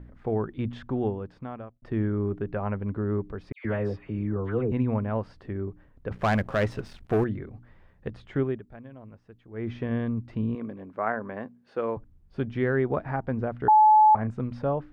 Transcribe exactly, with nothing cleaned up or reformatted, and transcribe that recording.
for each school. It's not up to the Donovan Group or C I S E or really anyone else to define a crisis for you. It's truly dependent on the situation, team, and environment. So, so Jerry, what happens after finds themselves